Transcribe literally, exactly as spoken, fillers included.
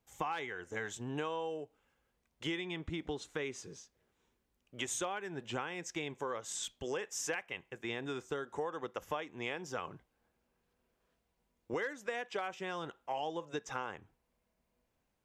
fire. There's no getting in people's faces. You saw it in the Giants game for a split second at the end of the third quarter with the fight in the end zone. Where's that Josh Allen all of the time?